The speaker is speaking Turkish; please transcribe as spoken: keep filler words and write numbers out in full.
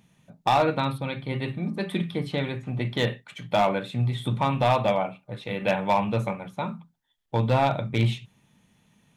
Ağrı'dan sonraki hedefimiz de Türkiye çevresindeki küçük dağları. Şimdi Süphan Dağı da var şeyde Van'da sanırsam. O da beş